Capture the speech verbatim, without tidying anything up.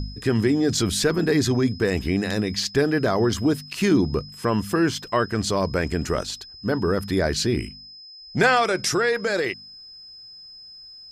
The convenience of seven days a week banking and extended hours with Cube from First Arkansas Bank and Trust. Member F D I C. Now to Trey Biddy.